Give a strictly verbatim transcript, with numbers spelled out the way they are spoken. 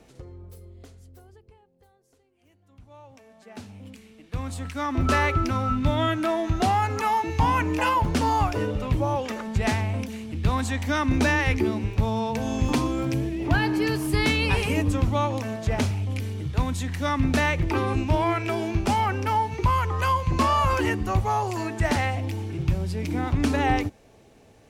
Don't you come back no more, no more, no more, no more. Hit the road, Jack. Don't you come back no more. What you say? I hit the road, Jack. Don't you come back no more, no more, no more, no more. Hit the road, Jack. Don't you come back.